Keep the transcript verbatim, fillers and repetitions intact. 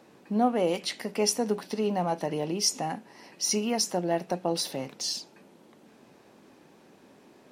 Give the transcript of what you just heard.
No veig que aquesta doctrina materialista sigui establerta pels fets.